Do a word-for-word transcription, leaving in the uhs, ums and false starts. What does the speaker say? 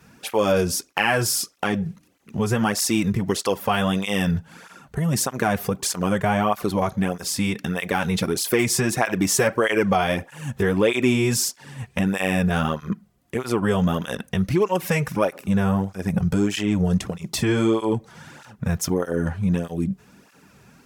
was as I was in my seat and people were still filing in, apparently some guy flicked some other guy off who was walking down the seat, and they got in each other's faces, had to be separated by their ladies. And then um, it was a real moment. And people don't think, like, you know, they think I'm bougie, one twenty-two. That's where, you know, we